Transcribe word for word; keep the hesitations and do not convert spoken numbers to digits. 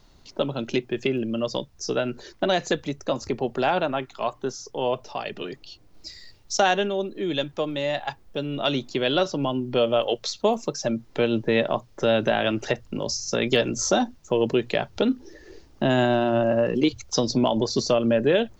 der man kan klippe i filmen og sånt. Så den, den er rett og slett blitt ganske populær. Den er gratis å ta i bruk. Så er det noen ulemper med appen allikevel som man bør være obs på. For eksempel det at det er en tretten års grense for å bruke appen. Eh, likt sånn som med andre sosiale medier.